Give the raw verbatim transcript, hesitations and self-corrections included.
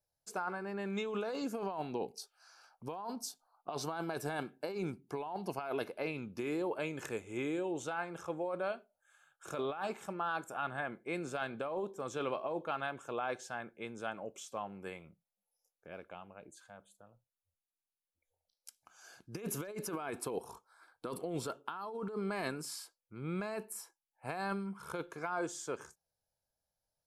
staan en in een nieuw leven wandelt. Want als wij met hem één plant, of eigenlijk één deel, één geheel zijn geworden, gelijk gemaakt aan hem in zijn dood, dan zullen we ook aan hem gelijk zijn in zijn opstanding. Kun je de camera iets scherp stellen? Dit weten wij toch, dat onze oude mens met hem gekruisigd